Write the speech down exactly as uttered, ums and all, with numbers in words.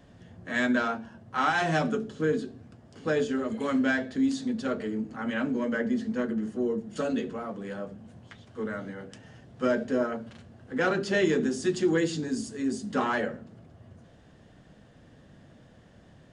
And uh, I have the pleasure, pleasure of going back to Eastern Kentucky. I mean, I'm going back to Eastern Kentucky before Sunday, probably. I'll go down there. But uh, I got to tell you, the situation is, is dire.